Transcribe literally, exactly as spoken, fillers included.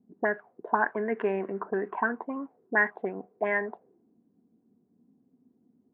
that's taught in the game include counting, matching, and